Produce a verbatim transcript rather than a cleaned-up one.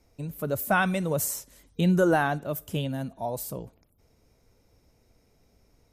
for the famine was in the land of Canaan also.